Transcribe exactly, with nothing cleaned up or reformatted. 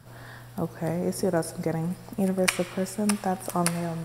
Okay, you see what else I'm getting? Universal person, that's on the um,